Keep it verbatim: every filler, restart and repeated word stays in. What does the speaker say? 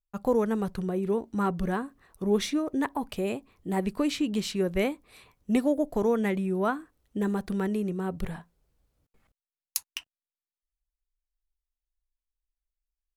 Akorwo na matu mairũ ma mbura, rũciũ na oke na thikũ ici ingĩ ciothe nĩ gũgũkorwo na riũa na matu manini ma mbura.